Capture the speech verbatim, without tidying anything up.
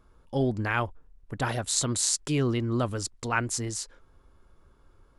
Old now, but I have some skill in lovers' glances.